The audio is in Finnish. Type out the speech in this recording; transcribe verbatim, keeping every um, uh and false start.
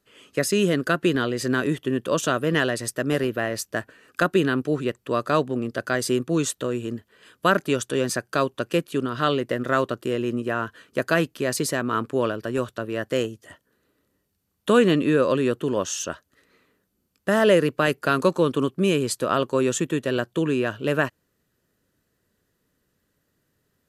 ja siihen kapinallisena yhtynyt osa venäläisestä meriväestä kapinan puhjettua kaupungin takaisiin puistoihin, vartiostojensa kautta ketjuna halliten rautatielinjaa ja kaikkia sisämaan puolelta johtavia teitä. Toinen yö oli jo tulossa. Pääleiripaikkaan kokoontunut miehistö alkoi jo sytytellä tulia levä.